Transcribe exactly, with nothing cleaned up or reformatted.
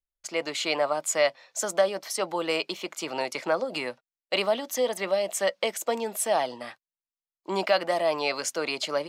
Следующая инновация создает все более эффективную технологию, революция развивается экспоненциально. Никогда ранее в истории человечества